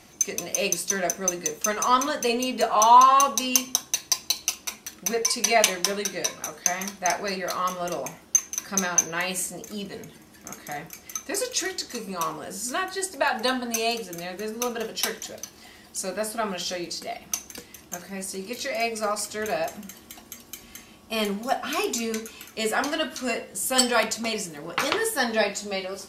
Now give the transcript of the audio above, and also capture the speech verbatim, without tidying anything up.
Getting the eggs stirred up really good. For an omelet, they need to all be whipped together really good, okay? That way your omelet will come out nice and even, okay? There's a trick to cooking omelets. It's not just about dumping the eggs in there. There's a little bit of a trick to it. So that's what I'm going to show you today. Okay, so you get your eggs all stirred up. And what I do is I'm going to put sun-dried tomatoes in there. Well, in the sun-dried tomatoes,